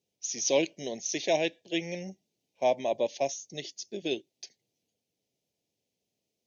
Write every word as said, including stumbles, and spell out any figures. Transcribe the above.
Sie sollten uns Sicherheit bringen, haben aber fast nichts bewirkt.